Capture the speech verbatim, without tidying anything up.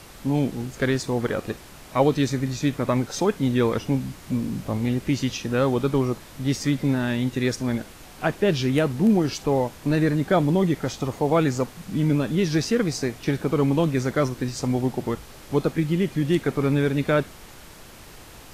Ну, скорее всего, вряд ли. А вот если ты действительно там их сотни делаешь, ну, там, или тысячи, да, вот это уже действительно интересный момент. Опять же, я думаю, что наверняка многих оштрафовали за... Именно есть же сервисы, через которые многие заказывают эти самовыкупы. Вот определить людей, которые наверняка